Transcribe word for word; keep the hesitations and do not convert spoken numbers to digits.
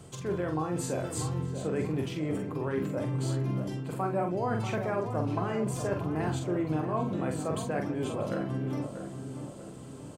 their mindsets so they can achieve great things. To find out more, check out the Mindset Mastery Memo, my Substack newsletter.